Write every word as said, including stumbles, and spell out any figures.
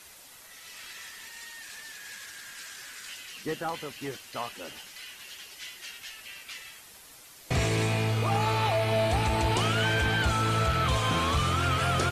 Get out of here, stalker.